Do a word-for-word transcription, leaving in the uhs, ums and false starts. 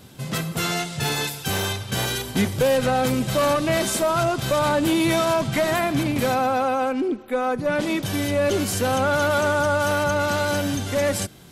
Y pedantones al paño que miran, callan y piensan que